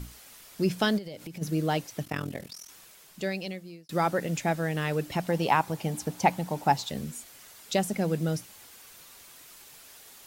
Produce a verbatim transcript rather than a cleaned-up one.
We funded it because we liked the founders. During interviews, Robert and Trevor and I would pepper the applicants with technical questions. Jessica would most